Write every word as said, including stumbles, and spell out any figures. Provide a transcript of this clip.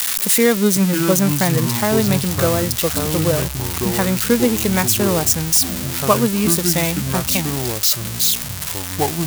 The fear of losing his bosom friend entirely made him go at his book with a will, and having proved that he could master the lessons, what was the use of saying, I can't?